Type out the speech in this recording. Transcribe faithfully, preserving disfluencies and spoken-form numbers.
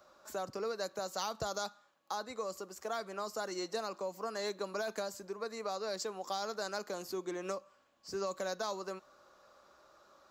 saarto la wadaagta asxaabtaada adigoo subscribe inoo saariyo channelka oo furan ee gambalaalka si durbadii baad u heshay muuqaaladan halkan soo gelino sidoo kale daawada